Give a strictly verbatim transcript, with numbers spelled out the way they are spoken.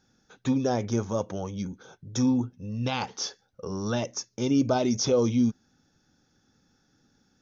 Do not give up on you. Do not let anybody tell you